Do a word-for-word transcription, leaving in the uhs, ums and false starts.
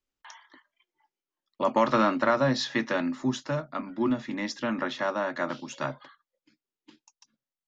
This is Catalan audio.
La porta d'entrada és feta en fusta amb una finestra enreixada a cada costat.